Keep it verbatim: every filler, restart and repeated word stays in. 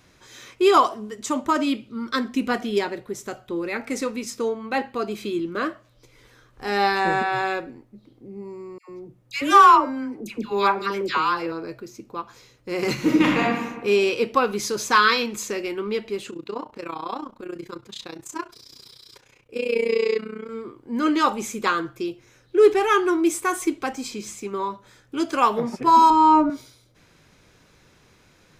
Io ho un po' di antipatia per quest'attore, anche se ho visto un bel po' di film, eh, mm, però tipo Armani Taio, vabbè, questi qua. Eh, e, e poi ho visto Science, che non mi è piaciuto, però quello di fantascienza. E, mm, non ne ho visti tanti. Lui però non mi sta simpaticissimo, lo trovo Ah, un sì? po'.